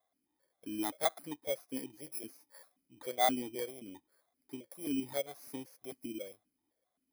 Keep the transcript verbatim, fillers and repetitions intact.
La kapnitesto edziĝis kun alia virino, kun kiu li havas ses gefilojn.